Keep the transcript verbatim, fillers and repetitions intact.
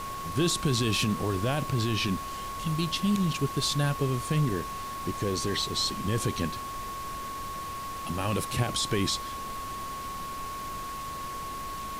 this position or that position can be changed with the snap of a finger, because there's a significant amount of cap space